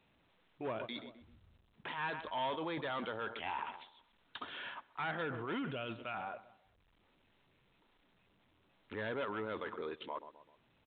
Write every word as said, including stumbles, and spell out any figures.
What? Pads all the way down to her calves. I heard Rue does that. Yeah, I bet Rue has like really small